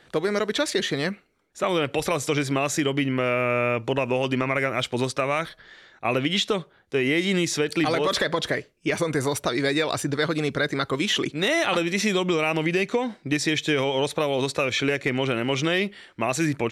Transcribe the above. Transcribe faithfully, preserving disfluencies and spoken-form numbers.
To budeme robiť častejšie, nie? Samozrejme, poslal si to, že si mal si robiť m, podľa dohody Mamargan až po zostavách, ale vidíš to? To je jediný svetlý ale bod. Ale počkaj, počkaj. Ja som tie zostavy vedel asi dve hodiny predtým, ako vyšli. Nie, ale ty si robil ráno videjko, kde si ešte ho rozprával o zostave všelijakej možnej, nemožnej. Mal si si počkať